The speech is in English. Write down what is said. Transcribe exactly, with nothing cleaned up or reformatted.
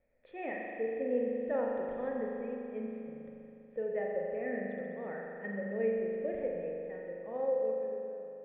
Chance the singing stopped upon the same instant, so that the Baron's remark and the noise his foot had made sounded all over the room.